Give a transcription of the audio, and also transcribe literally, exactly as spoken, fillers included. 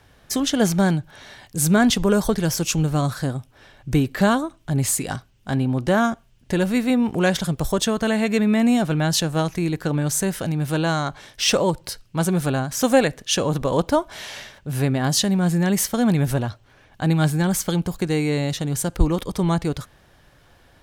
ניצול של הזמן. זמן שבו לא יכולתי לעשות שום דבר אחר. בעיקר הנסיעה. אני מודה, תל אביבים, אולי יש לכם פחות שעות על ההגה ממני, אבל מאז שעברתי לקרמי יוסף, אני מבלה שעות. מה זה מבלה? סובלת שעות באוטו, ומאז שאני מאזינה לספרים, אני מבלה. אני מאזינה לספרים תוך כדי שאני עושה פעולות אוטומטיות.